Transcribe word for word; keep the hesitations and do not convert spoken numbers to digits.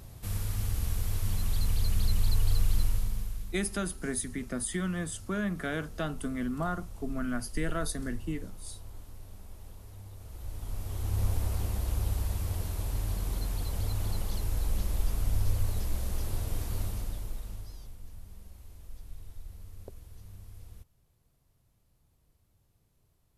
Estas precipitaciones pueden caer tanto en el mar como en las tierras emergidas.